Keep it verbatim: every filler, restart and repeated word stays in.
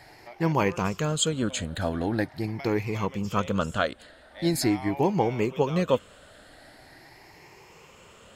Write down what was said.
因為大家需要全球努力應對氣候變化嘅問題。現時如果冇美國呢一個